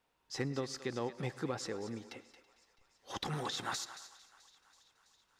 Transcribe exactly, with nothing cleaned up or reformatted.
千之助の目配せを見て、お供をします。